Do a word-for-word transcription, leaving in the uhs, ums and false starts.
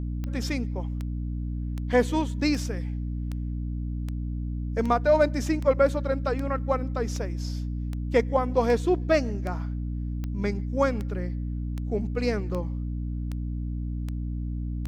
veinticinco, Jesús dice en Mateo veinticinco, el verso treinta y uno al cuarenta y seis, que cuando Jesús venga me encuentre cumpliendo